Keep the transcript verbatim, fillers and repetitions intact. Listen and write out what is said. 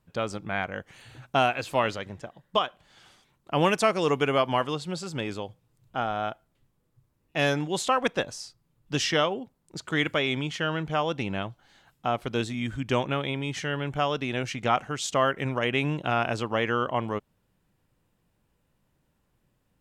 doesn't matter uh, as far as I can tell. But I want to talk a little bit about Marvelous Missus Maisel. Uh, and we'll start with this. The show is created by Amy Sherman Palladino. Uh, for those of you who don't know Amy Sherman Palladino, she got her start in writing uh, as a writer on Roseanne.